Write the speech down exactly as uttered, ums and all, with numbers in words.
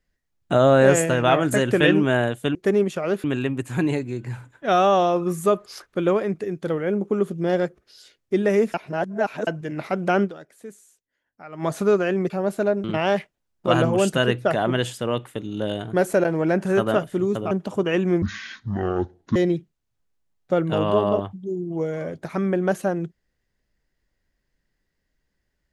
اه يا اسطى، يبقى آه، عامل زي احتجت الفيلم العلم فيلم التاني مش عارف. الليمبي ثمانية جيجا. اه بالظبط. فاللي هو انت انت لو العلم كله في دماغك، ايه اللي هيفتح حد حد ان حد عنده اكسس على مصادر العلم بتاعها مثلا مم. معاه؟ واحد ولا هو انت تدفع مشترك عامل فلوس اشتراك في مثلا، ولا انت هتدفع الخدم في فلوس الخدم عشان تاخد علم من تاني؟ فالموضوع اه. برضه آه، تحمل مثلا